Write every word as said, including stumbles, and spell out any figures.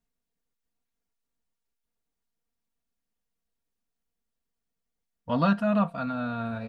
والله تعرف انا